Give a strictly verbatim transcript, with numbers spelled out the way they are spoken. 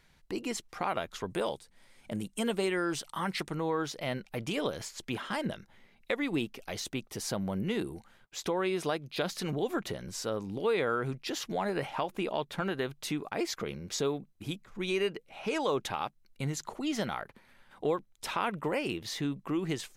biggest products were built, and the innovators, entrepreneurs, and idealists behind them. Every week, I speak to someone new. Stories like Justin Wolverton's, a lawyer who just wanted a healthy alternative to ice cream, so he created Halo Top in his Cuisinart. Or Todd Graves, who grew his